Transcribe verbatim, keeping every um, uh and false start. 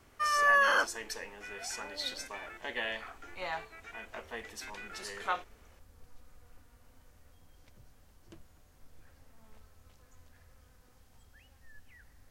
and it's the same setting as this, and it's just like, okay, yeah, I, I played this one just too. Club.